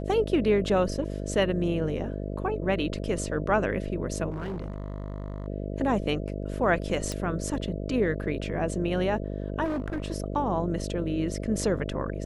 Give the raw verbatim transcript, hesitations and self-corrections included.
"Thank you, dear Joseph," said Amelia, quite ready to kiss her brother if he were so minded. And I think, for a kiss from such a dear creature as Amelia, I would purchase all Mister Lee's conservatories.